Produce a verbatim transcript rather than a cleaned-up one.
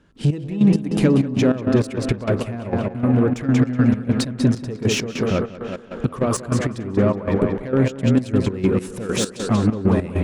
He had been to the Kilimanjaro district to buy cattle, and on the return journey attempted to take a shortcut across country to the railway, but perished miserably of thirst on the way.